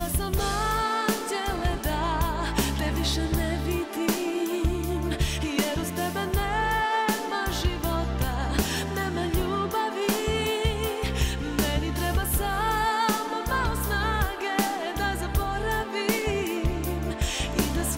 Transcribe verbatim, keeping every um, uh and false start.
Sama ďaleda, te više ne vidim, jer uz tebe nema života, nema ljubavi. Meni treba samo malo snage da zaboravim i da